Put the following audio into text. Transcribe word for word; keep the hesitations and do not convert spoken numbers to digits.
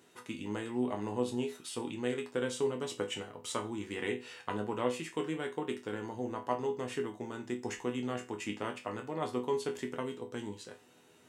e-mailů a mnoho z nich jsou e-maily, které jsou nebezpečné, obsahují viry anebo další škodlivé kódy, které mohou napadnout naše dokumenty, poškodit náš počítač anebo nás dokonce připravit o peníze.